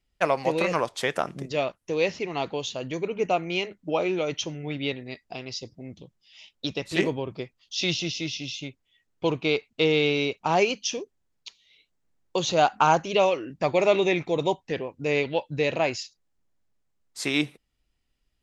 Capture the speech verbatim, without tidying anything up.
A los Te voy monstruos a, no los chetan, tío. ya, te voy a decir una cosa. Yo creo que también Wild lo ha hecho muy bien en, e- en ese punto. Y te explico ¿Sí? por qué. Sí, sí, sí, sí, sí. Porque eh, ha hecho, o sea, ha tirado. ¿Te acuerdas lo del cordóptero de, Wo- de Rice? Sí.